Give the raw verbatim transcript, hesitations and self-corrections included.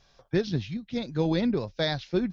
business. You can't go into a fast food